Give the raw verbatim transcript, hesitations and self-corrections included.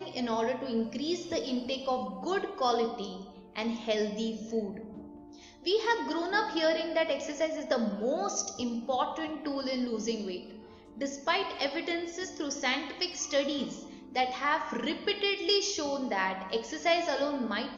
in order to increase the intake of good quality and healthy food. We have grown up hearing that exercise is the most important tool in losing weight, despite evidences through scientific studies that have repeatedly shown that exercise alone might